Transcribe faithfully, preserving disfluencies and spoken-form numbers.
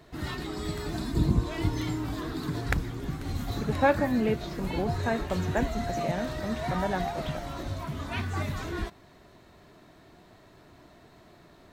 Die Bevölkerung lebt zum Großteil vom Fremdenverkehr und von der Landwirtschaft.